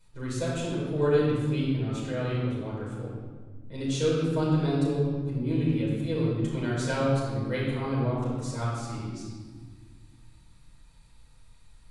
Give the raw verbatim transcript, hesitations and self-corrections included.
The reception accorded to Fleet in Australia was wonderful, and it showed the fundamental community of feeling between ourselves and the great Commonwealth of the South Seas.